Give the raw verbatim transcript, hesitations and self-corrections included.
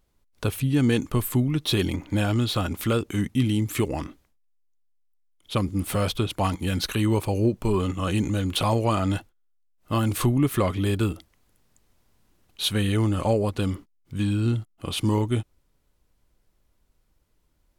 da fire mænd på fugletælling nærmede sig en flad ø i Limfjorden. Som den første sprang Jan Skriver fra robåden og ind mellem tagrørene, og en fugleflok lettede. Svævende over dem, hvide og smukke.